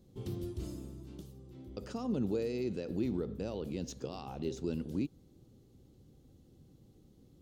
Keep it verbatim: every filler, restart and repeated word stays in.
A common way that we rebel against God is when we